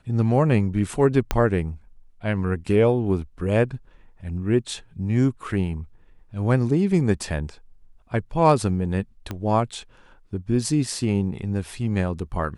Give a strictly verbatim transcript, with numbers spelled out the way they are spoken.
In the morning before departing, I am regaled with bread and rich new cream, and when leaving the tent, I pause a minute to watch the busy scene in the female department.